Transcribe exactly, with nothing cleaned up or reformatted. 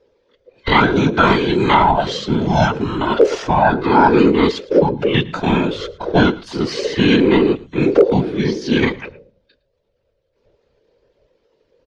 Darüber hinaus wurden nach Vorgaben des Publikums kurze Szenen improvisiert.